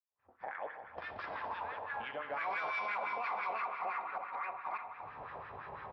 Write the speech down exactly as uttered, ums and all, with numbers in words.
You done got